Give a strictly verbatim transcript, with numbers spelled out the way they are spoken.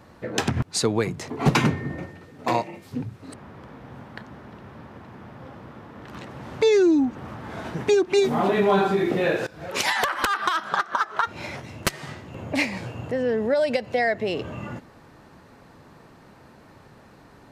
So wait. I'll... Pew! Pew, pew! Marlene wants you to kiss. This is really good therapy.